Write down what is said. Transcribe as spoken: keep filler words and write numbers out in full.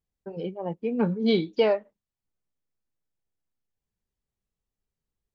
Tôi nghĩ là, là kiếm được cái gì chứ.